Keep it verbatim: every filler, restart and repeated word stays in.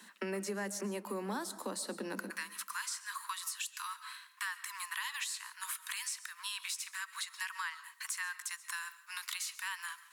надевать некую маску, особенно когда они в классе находятся, что да, ты мне нравишься, но в принципе мне и без тебя будет нормально. Хотя где-то внутри себя она